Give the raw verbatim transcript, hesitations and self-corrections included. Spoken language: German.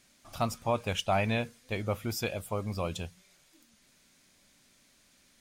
Transport der Steine der Überflüsse erfolgen sollte.